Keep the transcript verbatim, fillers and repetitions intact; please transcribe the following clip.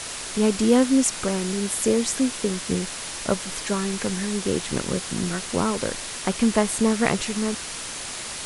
The idea of Miss Brandon seriously thinking of withdrawing from her engagement with Mark Wilder, I confess, never entered my